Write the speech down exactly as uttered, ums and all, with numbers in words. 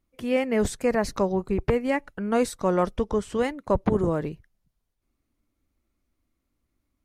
Ez zekien euskarazko Wikipediak noizko lortuko zuen kopuru hori.